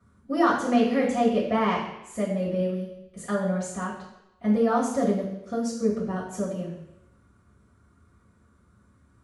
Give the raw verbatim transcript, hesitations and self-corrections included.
We ought to make her take it back, said May Bailey, as Eleanor stopped, and they all stood in a close group about Sylvia.